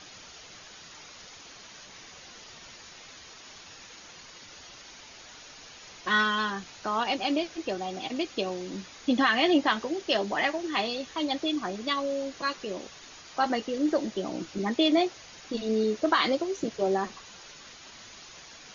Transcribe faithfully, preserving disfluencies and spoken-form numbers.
À, có em em biết cái kiểu này này, em biết kiểu thỉnh thoảng ấy, thỉnh thoảng cũng kiểu bọn em cũng hay hay nhắn tin hỏi nhau qua kiểu qua mấy cái ứng dụng kiểu nhắn tin ấy, thì các bạn ấy cũng chỉ kiểu là